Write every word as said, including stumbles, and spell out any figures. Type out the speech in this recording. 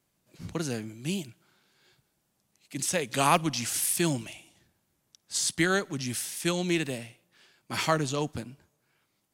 What does that even mean? You can say, God, would you fill me? Spirit, would you fill me today? My heart is open.